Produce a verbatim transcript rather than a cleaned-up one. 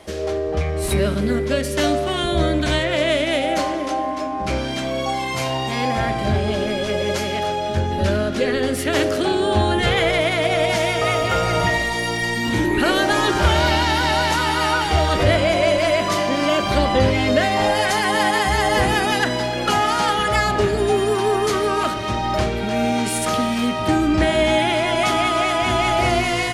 sur nous peut s'enfondrer. Et la terre peut bien s'écrouler. Comme emporter les problèmes. Mon amour, puisqu'il tout met.